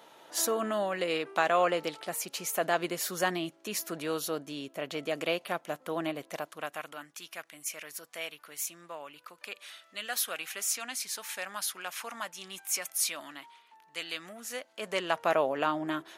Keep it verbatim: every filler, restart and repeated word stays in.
Sono le parole del classicista Davide Susanetti, studioso di tragedia greca, Platone, letteratura tardoantica, pensiero esoterico e simbolico, che nella sua riflessione si sofferma sulla forma di iniziazione delle muse e della parola, una